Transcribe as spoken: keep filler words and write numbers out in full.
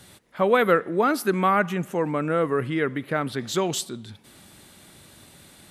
However, once the margin for maneuver here becomes exhausted,